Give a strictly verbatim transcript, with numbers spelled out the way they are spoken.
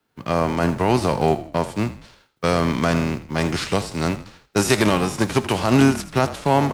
äh, meinen Browser offen, äh, meinen, meinen geschlossenen. Das ist ja genau, das ist eine Kryptohandelsplattform,